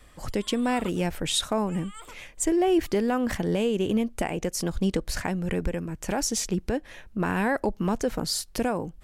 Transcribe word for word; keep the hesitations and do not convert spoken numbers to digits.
dochtertje Maria verschonen. Ze leefden lang geleden in een tijd dat ze nog niet op schuimrubberen matrassen sliepen, maar op matten van stro.